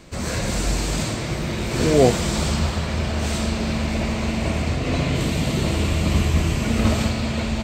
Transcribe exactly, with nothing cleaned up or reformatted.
О.